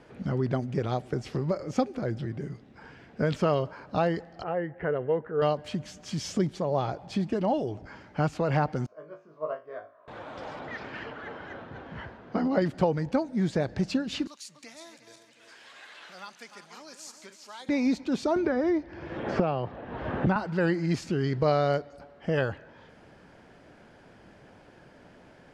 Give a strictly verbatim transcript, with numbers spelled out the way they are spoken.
Now, we don't get outfits for, but sometimes we do. And so I I kind of woke her up. She she sleeps a lot. She's getting old. That's what happens. And this is what I get. My wife told me, don't use that picture. She looks dead. And I'm thinking, well, it's Good Friday, Easter Sunday. So not very Eastery, but here.